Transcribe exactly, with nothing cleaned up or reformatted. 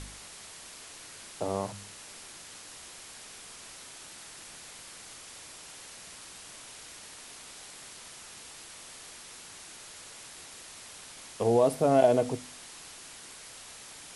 اه. هو اصلا انا كنت